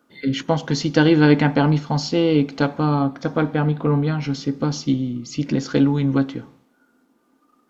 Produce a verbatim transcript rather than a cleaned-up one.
Et je pense que si tu arrives avec un permis français et que t'as pas, que t'as pas le permis colombien, je sais pas si, si te laisserait louer une voiture.